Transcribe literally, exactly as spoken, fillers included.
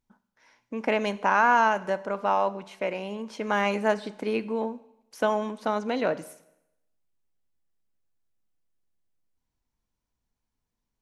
incrementada, provar algo diferente, mas as de trigo são, são as melhores.